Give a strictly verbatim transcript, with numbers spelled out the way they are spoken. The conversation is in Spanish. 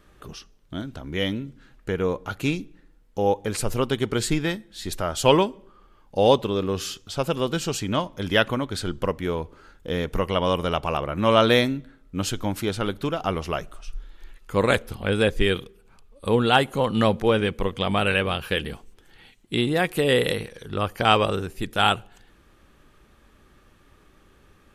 ¿eh? También, pero aquí o el sacerdote que preside, si está solo, o otro de los sacerdotes, o si no, el diácono, que es el propio eh, proclamador de la palabra. No la leen, no se confía esa lectura a los laicos. Correcto, es decir, un laico no puede proclamar el Evangelio. Y ya que lo acaba de citar,